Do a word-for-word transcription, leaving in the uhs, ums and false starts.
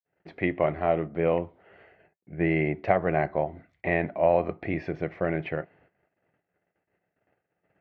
to people on how to build the tabernacle and all the pieces of furniture.